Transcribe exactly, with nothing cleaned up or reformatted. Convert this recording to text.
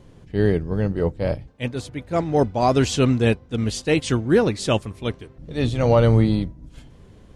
period, we're going to be okay. And does it become more bothersome that the mistakes are really self-inflicted? It is. You know what? And we,